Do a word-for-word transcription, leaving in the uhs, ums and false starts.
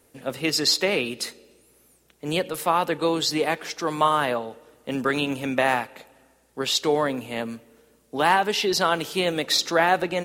of his estate, and yet the father goes the extra mile in bringing him back, restoring him, lavishes on him extravagant